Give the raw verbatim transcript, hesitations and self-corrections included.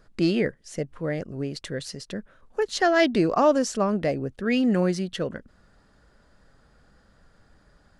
"Dear," said poor Aunt Louise to her sister, "what shall I do all this long day with three noisy children?"